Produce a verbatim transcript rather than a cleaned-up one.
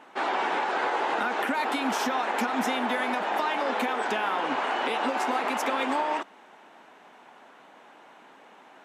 A cracking shot comes in during the final countdown. It looks like it's going all